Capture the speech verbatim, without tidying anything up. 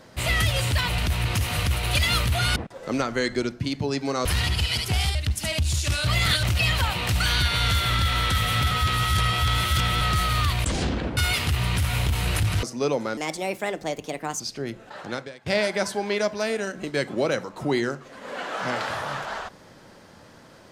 I'm not very good with people, even when I was... little, man. Imaginary friend would play with the kid across the street. And I'd be like, hey, I guess we'll meet up later. He'd be like, whatever, queer.